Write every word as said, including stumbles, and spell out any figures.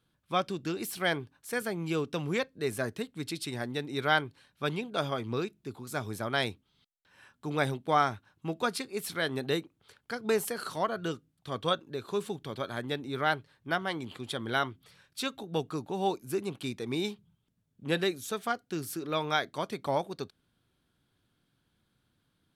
Và Thủ tướng Israel sẽ dành nhiều tâm huyết để giải thích về chương trình hạt nhân Iran và những đòi hỏi mới từ quốc gia Hồi giáo này. Cùng ngày hôm qua, một quan chức Israel nhận định các bên sẽ khó đạt được thỏa thuận để khôi phục thỏa thuận hạt nhân Iran năm hai nghìn không trăm mười lăm trước cuộc bầu cử quốc hội giữa nhiệm kỳ tại Mỹ. Nhận định xuất phát từ sự lo ngại có thể có của Tổng